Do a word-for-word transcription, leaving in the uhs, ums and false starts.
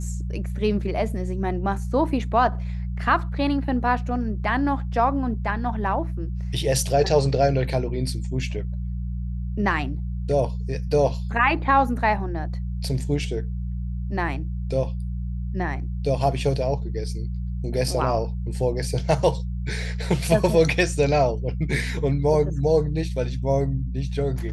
extrem viel Essen ist. Ich meine, du machst so viel Sport. Krafttraining für ein paar Stunden, dann noch joggen und dann noch laufen. Ich esse dreitausenddreihundert Kalorien zum Frühstück. Nein. Doch, ja, doch. dreitausenddreihundert. Zum Frühstück. Nein. Doch. Nein. Doch, habe ich heute auch gegessen. Und gestern wow. auch. Und vorgestern auch. Und vor, vorgestern auch. Und, und morgen, morgen nicht, weil ich morgen nicht joggen gehe.